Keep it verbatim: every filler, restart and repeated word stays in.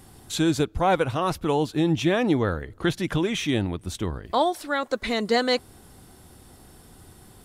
at private hospitals in January. Christy Kalishian with the story. All throughout the pandemic,